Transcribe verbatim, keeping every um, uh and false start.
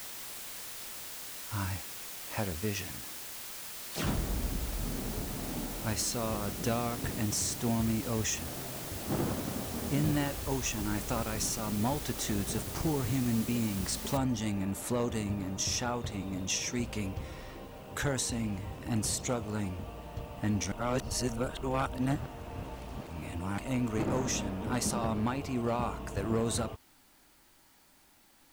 I had a vision. I saw a dark and stormy ocean. In that ocean, I thought I saw multitudes of poor human beings plunging and floating and shouting and shrieking, cursing and struggling and in an angry ocean. I saw a mighty rock that rose up